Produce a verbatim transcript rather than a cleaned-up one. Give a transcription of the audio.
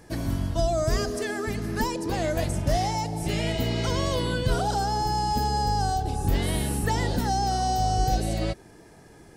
For after in faith we're expecting, oh Lord, send us.